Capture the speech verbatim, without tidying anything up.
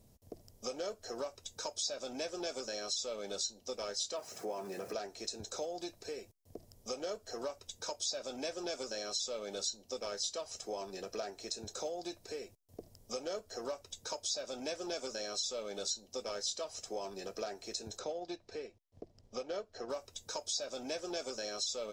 The no corrupt cops ever, never never, they are so innocent that I stuffed one in a blanket and called it pig. The no corrupt cops ever, never never, they are so innocent that I stuffed one in a blanket and called it pig. The no corrupt cops ever, never never, they are so innocent that I stuffed one in a blanket and called it pig. The no corrupt cops ever, never never, they are so